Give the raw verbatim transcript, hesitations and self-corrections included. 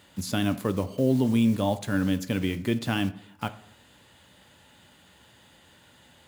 and sign up for the Halloween golf tournament. It's going to be a good time.